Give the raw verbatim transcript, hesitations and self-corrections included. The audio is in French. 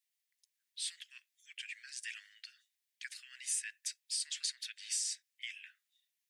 cent trois route du Mas des Landes, quatre-vingt-dix-sept, cent soixante-dix, Isle